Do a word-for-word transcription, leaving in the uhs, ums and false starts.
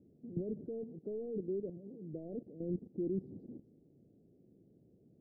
were covered with dark and scary